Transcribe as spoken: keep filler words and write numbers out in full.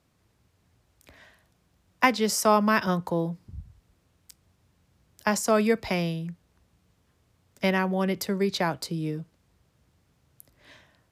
I just saw my uncle. I saw your pain, and I wanted to reach out to you.